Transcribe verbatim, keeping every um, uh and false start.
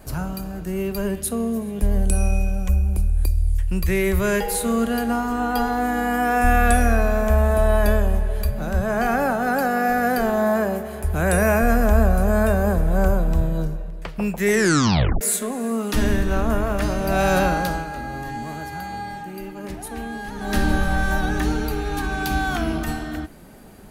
देव चोरला देव चोरला देव चोरला माझा देव चोरला।